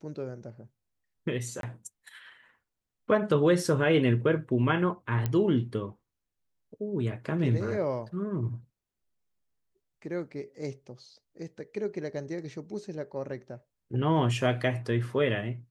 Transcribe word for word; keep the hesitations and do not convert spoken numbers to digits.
punto de ventaja. Exacto. ¿Cuántos huesos hay en el cuerpo humano adulto? Uy, acá me Creo, mató. creo que estos. Esta, creo que la cantidad que yo puse es la correcta. No, yo acá estoy fuera, ¿eh?